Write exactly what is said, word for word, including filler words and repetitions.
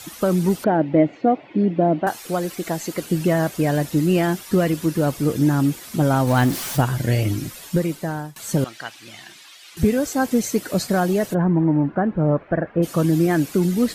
pembuka besok di babak kualifikasi ketiga Piala Dunia dua ribu dua puluh enam melawan Bahrain. Berita selengkapnya. Biro Statistik Australia telah mengumumkan bahwa perekonomian tumbuh